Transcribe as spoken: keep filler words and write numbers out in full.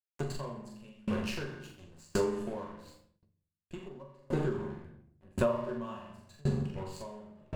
The tones came from a church in the still forest. People looked thitherward and felt their minds tuned more solemnly.